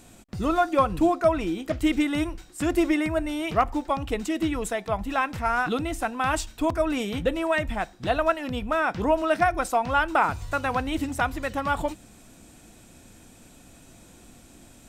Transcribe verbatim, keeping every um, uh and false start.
ลุ้นรถยนต์ทัวร์เกาหลีกับ ที พี Link ซื้อ ที พี Link วันนี้รับคูปองเขียนชื่อที่อยู่ใส่กล่องที่ร้านค้าลุ้นนิสสันมาร์ชทัวร์เกาหลี The New iPad และรางวัลอื่นอีกมากรวมมูลค่ากว่าสองล้านบาทตั้งแต่วันนี้ถึงสามสิบเอ็ดธันวาคม